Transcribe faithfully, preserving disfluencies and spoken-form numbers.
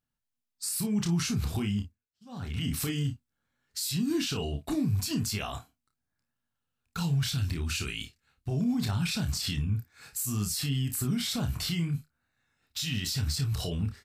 苏州舜辉、赖丽飞携手共进奖。高山流水，伯牙善琴，子期则善听，志向相同，